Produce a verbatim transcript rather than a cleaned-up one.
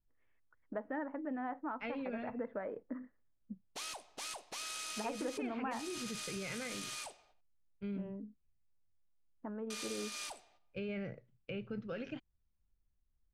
بس انا بحب ان انا اسمع اكتر حاجات ايوه. اهدى شويه. هي بحس بس بصي ان الحاجات هما. دي بتست... يعني انا. امم. مم. كملي تقولي ايه؟ إيه إيه كنت بقول لك